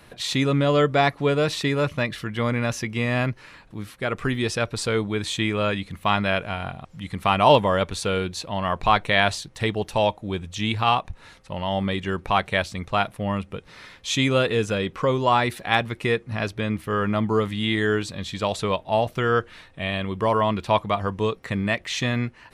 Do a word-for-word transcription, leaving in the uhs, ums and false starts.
Sheila Miller back with us. Sheila, thanks for joining us again. We've got a previous episode with Sheila. You can find that. Uh, you can find all of our episodes on our podcast, Table Talk with G Hop. It's on all major podcasting platforms. But Sheila is a pro-life advocate, has been for a number of years, and she's also an author. And we brought her on to talk about her book, Connection.